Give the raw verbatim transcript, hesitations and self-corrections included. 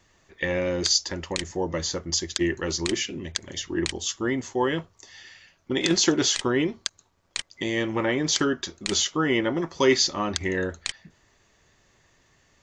as ten twenty-four by seven sixty-eight resolution, make a nice readable screen for you. I'm going to insert a screen, and when I insert the screen, I'm going to place on here